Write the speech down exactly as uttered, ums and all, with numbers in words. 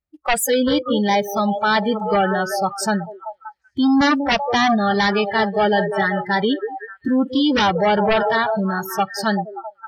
कसैले तिनलाई सम्पादित गर्न सक्छन्। तिनमा पत्ता नलागेका गलत जानकारी, त्रुटि वा बर्बरता हुन सक्छन्।